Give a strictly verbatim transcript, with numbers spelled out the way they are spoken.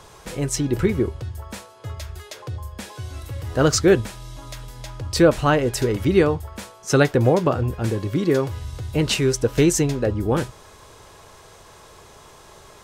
and see the preview. That looks good. To apply it to a video, select the More button under the video and choose the facing that you want.